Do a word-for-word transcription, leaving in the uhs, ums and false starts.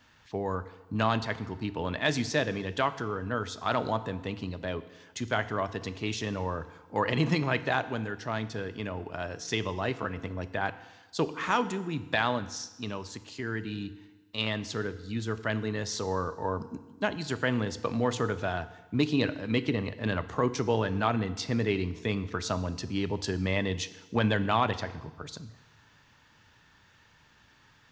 for non-technical people. And as you said, I mean, a doctor or a nurse, I don't want them thinking about two-factor authentication or or anything like that when they're trying to, you know, uh, save a life or anything like that. So how do we balance, you know, security and sort of user friendliness, or or not user friendliness, but more sort of uh, making it making it an, an approachable and not an intimidating thing for someone to be able to manage when they're not a technical person?